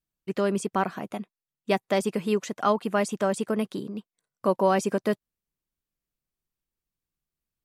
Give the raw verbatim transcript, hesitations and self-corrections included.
Eli toimisi parhaiten. Jättäisikö hiukset auki vai sitoisiko ne kiinni? Kokoaisiko töt...